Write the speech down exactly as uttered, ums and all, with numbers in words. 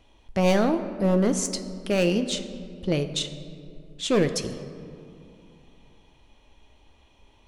bail, earnest, gage, pledge, surety.